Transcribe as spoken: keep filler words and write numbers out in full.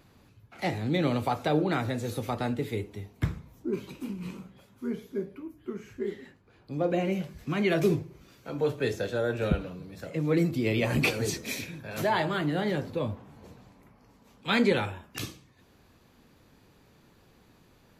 Eh, almeno ne ho fatta una senza che sto fa tante fette. Questo, questo è tutto scemo. Va bene, mangiala tu. È un po' spessa, c'ha ragione il nonno, mi sa. E volentieri anche. Eh, Dai, mangia, mangiala tu. Mangiala.